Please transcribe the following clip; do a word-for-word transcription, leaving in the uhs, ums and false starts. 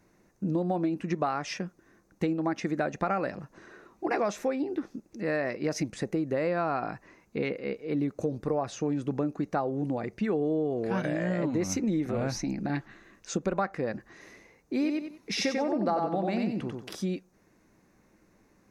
no momento de baixa, tendo uma atividade paralela. O negócio foi indo, é, e assim, pra você ter ideia, é, ele comprou ações do Banco Itaú no I P O, é, desse nível, é. assim, né? Super bacana. E chegou num dado momento que